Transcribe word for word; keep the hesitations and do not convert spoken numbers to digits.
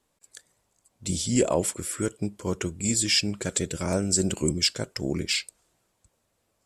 Die hier aufgeführten portugiesischen Kathedralen sind römisch-katholisch.